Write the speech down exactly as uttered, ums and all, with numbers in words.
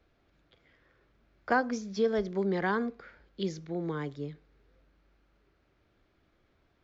как сделать бумеранг из бумаги